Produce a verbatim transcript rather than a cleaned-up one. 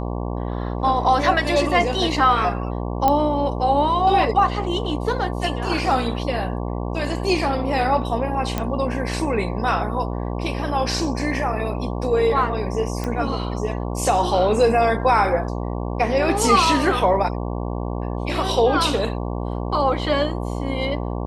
哦哦，他们就是在地上。哦哦，对，哇，它离你这么近啊！在地上一片，对，在地上一片，然后旁边的话全部都是树林嘛，然后可以看到树枝上有一堆，然后有些树上有一些小猴子在那儿挂着，感觉有几十只猴吧，一个猴群，好神奇。